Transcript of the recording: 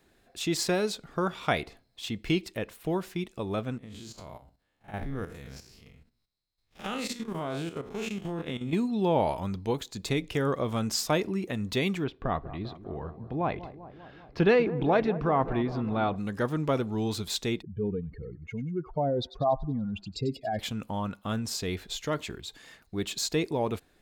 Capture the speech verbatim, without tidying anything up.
She says her height, she peaked at four feet eleven inches tall. Happy birthday, Missus Keene. County supervisors are pushing for a new law on the books to take care of unsightly and dangerous properties, or blight. Today, blighted properties in Loudoun are governed by the rules of state building code, which only requires property owners to take action on unsafe structures, which state law defines.